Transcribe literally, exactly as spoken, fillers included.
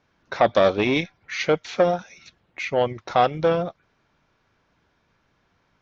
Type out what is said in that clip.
Kabarett-Schöpfer John Kander